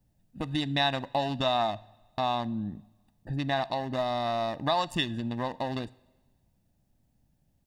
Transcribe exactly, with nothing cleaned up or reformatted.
but the amount of older, um, because the amount of older relatives and the ro- older